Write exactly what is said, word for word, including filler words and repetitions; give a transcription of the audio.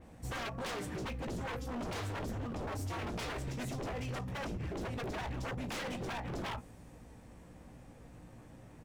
Stop boys, make a joyful noise. Up to the lost time boys. Is you ready or petty? Play the back or be ready back. Pop.